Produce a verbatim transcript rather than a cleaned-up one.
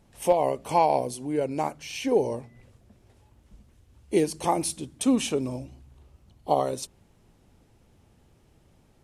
for a cause we are not sure is constitutional or is